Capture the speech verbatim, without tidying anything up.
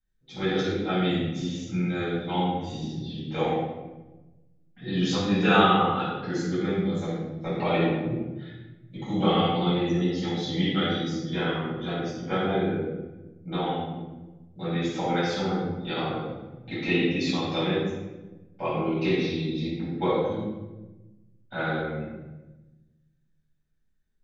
Tu vois, dire à mes dix-neuf ans, dix-huit ans. Et je sentais bien que ce domaine, ben, ça me, ça me parlait beaucoup. Du coup, ben, pendant les années qui ont suivi, ben, j'ai, j'ai, un- j'ai investi pas mal euh, dans, dans des formations, on va dire, euh, de qualité sur Internet, par lequel j'ai, j'ai beaucoup appris. Euh,